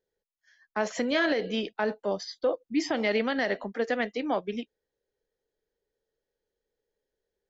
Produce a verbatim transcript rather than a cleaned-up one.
Al segnale di "al posto" bisogna rimanere completamente immobili